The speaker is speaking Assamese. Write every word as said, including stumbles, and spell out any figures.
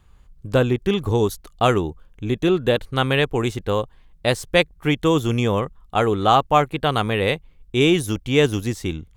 দ্য লিটল ঘোষ্ট আৰু লিটল ডেথ নামেৰে পৰিচিত এস্পেকট্ৰিটো জুনিয়ৰ আৰু লা পাৰ্কিতা নামেৰে এই যুটিয়ে যুঁজিছিল।